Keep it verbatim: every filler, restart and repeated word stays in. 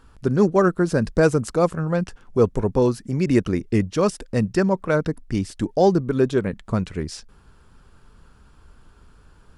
The new Workers' and Peasants' government will propose immediately a just and democratic peace to all the belligerent countries.